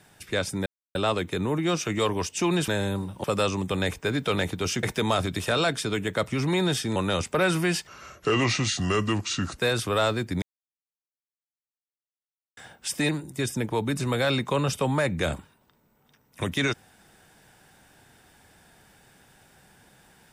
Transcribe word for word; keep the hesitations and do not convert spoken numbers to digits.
πια στην Ελλάδα καινούριος, ο Γιώργος Τσούνης. Ε, φαντάζομαι τον έχετε δει, τον έχετε, έχετε μάθει ότι έχει αλλάξει εδώ και κάποιους μήνες. Είναι ο νέος πρέσβης. Έδωσε συνέντευξη χτες βράδυ την στην, και στην εκπομπή της Μεγάλη Εικόνα στο Μέγκα. Ο κύριος